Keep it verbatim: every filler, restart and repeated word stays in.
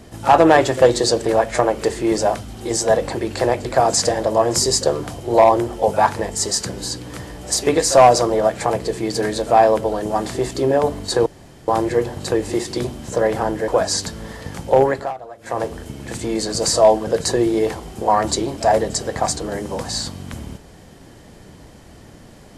Other major features of the electronic diffuser is that it can be connected card standalone system, L O N or backnet systems. The spigot size on the electronic diffuser is available in one fifty millimeter, two hundred, two fifty, three hundred request. All Rickard electronic diffusers are sold with a two-year warranty dated to the customer invoice.